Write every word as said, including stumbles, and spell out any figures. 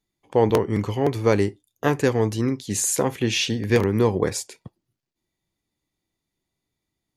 Pendant une grande vallée interandine qui s'infléchit vers le nord-ouest.